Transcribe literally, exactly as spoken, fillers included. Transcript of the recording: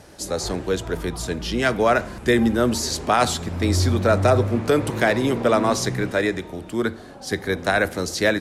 Estação com esse prefeito Santin. Agora terminamos esse espaço que tem sido tratado com tanto carinho pela nossa Secretaria de Cultura, secretária Franciele.